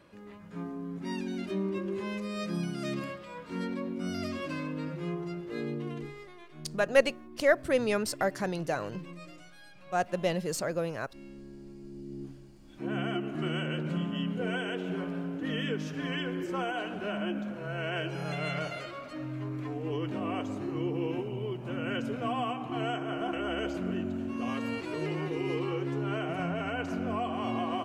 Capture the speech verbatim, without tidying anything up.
But Medicare premiums are coming down, but the benefits are going up.